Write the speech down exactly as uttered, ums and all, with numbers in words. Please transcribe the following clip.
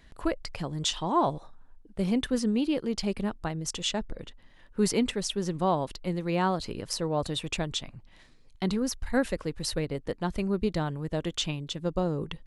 Quit Kellynch Hall. The hint was immediately taken up by Mister Shepherd, whose interest was involved in the reality of Sir Walter's retrenching, and who was perfectly persuaded that nothing would be done without a change of abode.